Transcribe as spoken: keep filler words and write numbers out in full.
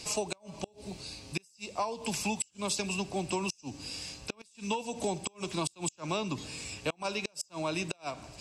afogar um pouco desse alto fluxo que nós temos no contorno sul. Então esse novo contorno que nós estamos chamando é uma ligação ali da